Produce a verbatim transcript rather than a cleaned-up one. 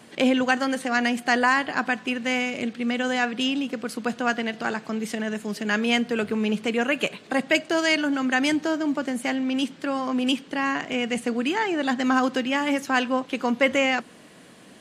Es el lugar donde se van a instalar a partir del primero de abril y que, por supuesto, va a tener todas las condiciones de funcionamiento y lo que un ministerio requiere. Respecto de los nombramientos de un potencial ministro o ministra eh, de Seguridad y de las demás autoridades, eso es algo que compete a